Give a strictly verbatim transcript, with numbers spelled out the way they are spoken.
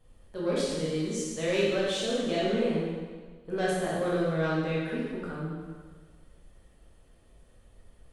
The worst of it is, there ain't much show to get 'em in, unless that one over on Bear Creek will come.